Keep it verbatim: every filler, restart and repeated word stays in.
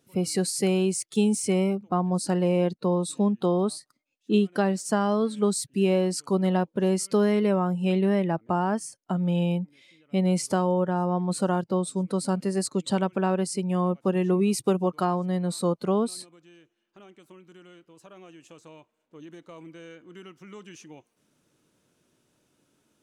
Efesios seis, quince, vamos a leer todos juntos. Y calzados los pies con el apresto del Evangelio de la paz. Amén. En esta hora vamos a orar todos juntos antes de escuchar la palabra del Señor por el obispo y por cada uno de nosotros.